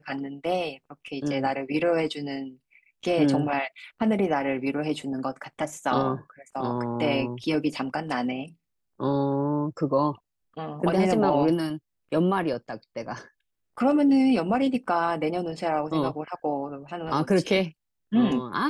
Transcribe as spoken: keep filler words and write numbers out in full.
갔는데 그렇게 이제 음, 나를 위로해주는 게 음, 정말 하늘이 나를 위로해주는 것 어, 같았어. 그래서 그때 어, 기억이 잠깐 나네. 어, 그거. 어, 근데 언니는 하지만 뭐, 우리는 연말이었다, 그때가. 그러면은 연말이니까 내년 운세라고 어, 생각을 하고 하는 아, 거지. 그렇게? 어, 음, 아,